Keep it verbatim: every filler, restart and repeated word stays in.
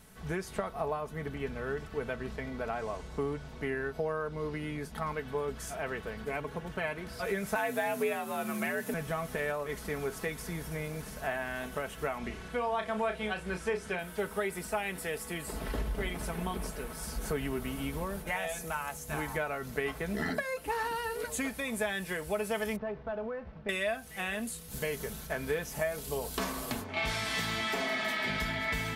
This truck allows me to be a nerd with everything that I love. Food, beer, horror movies, comic books, everything. Grab a couple patties. Uh, inside that we have an American adjunct ale mixed in with steak seasonings and fresh ground beef. I feel like I'm working as an assistant to a crazy scientist who's creating some monsters. So you would be Igor? Yes, and master. We've got our bacon. Bacon! Two things, Andrew. What does everything taste better with? Beer and bacon. And this has both.